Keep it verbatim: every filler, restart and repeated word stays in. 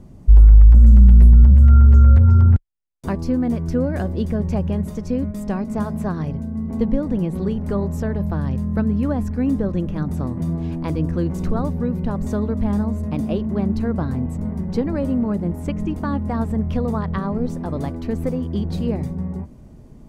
Our two-minute tour of Ecotech Institute starts outside. The building is LEED Gold certified from the U S Green Building Council and includes twelve rooftop solar panels and eight wind turbines, generating more than sixty-five thousand kilowatt hours of electricity each year.